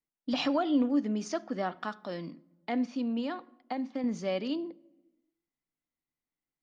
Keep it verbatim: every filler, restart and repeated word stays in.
Leḥwal n wudem-is akk d irqaqen, am timmi am tanzarin.